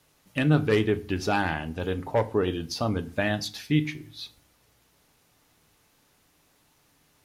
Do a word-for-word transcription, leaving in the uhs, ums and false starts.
Innovative design that incorporated some advanced features.